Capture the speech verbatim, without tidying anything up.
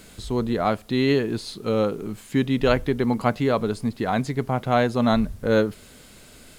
So, die AfD ist äh, für die direkte Demokratie, aber das ist nicht die einzige Partei, sondern äh,